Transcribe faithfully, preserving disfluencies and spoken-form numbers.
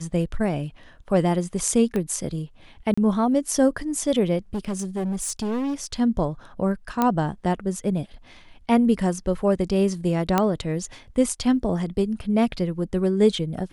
they pray, for that is the sacred city, and Muhammad so considered it because of the mysterious temple or Kaaba that was in it, and because before the days of the idolaters, this temple had been connected with the religion of